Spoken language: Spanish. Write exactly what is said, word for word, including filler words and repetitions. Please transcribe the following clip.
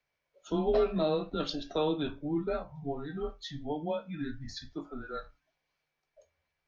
Fue gobernador de los estados de Puebla, Morelos, Chihuahua y del Distrito Federal.